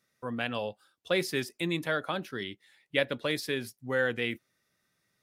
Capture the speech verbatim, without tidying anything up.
environmental places in the entire country. Yet the places where they